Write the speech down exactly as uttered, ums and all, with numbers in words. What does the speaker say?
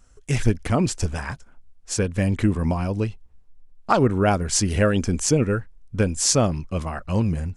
"If it comes to that," said Vancouver mildly, "I would rather see Harrington senator than some of our own men."